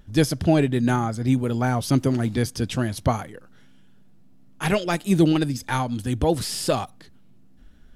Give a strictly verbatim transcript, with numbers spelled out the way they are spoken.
disappointed in Nas that he would allow something like this to transpire. I don't like either one of these albums. They both suck.